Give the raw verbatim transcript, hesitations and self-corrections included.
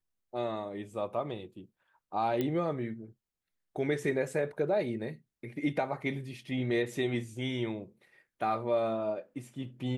Ah, exatamente. Aí, meu amigo, comecei nessa época daí, né? E e tava aqueles de stream SMzinho, tava Skipinho.